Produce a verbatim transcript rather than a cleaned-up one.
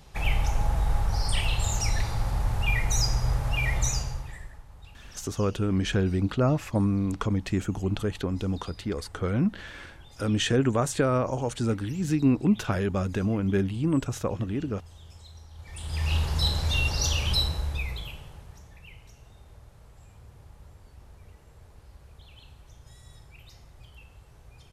Das ist heute Michelle Winkler vom Komitee für Grundrechte und Demokratie aus Köln. Äh, Michelle, du warst ja auch auf dieser riesigen Unteilbar-Demo in Berlin und hast da auch eine Rede gehabt.